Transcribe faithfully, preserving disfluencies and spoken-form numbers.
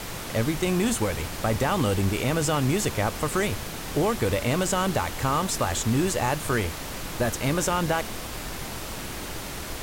everything newsworthy by downloading the Amazon Music app for free. Or go to amazon dot com slash news ad free. That's amazon dot com.